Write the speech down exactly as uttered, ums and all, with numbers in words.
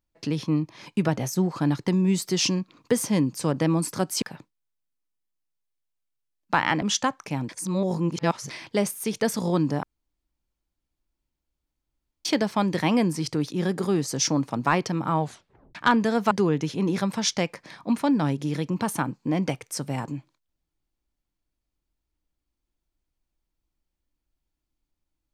über der Suche nach dem Mystischen bis hin zur Demonstration. Bei einem Stadtkern des Morgenjochs lässt sich das Runde. Manche davon drängen sich durch ihre Größe schon von weitem auf, andere waren geduldig in ihrem Versteck, um von neugierigen Passanten entdeckt zu werden.